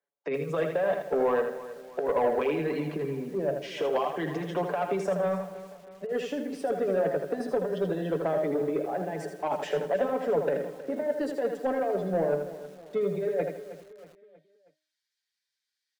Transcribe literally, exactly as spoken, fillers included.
things like that, or or a way that you can yeah. show off your digital copy somehow? There should be something like a physical version of the digital copy would be a nice option, like an optional thing. If I have to spend twenty dollars more to get a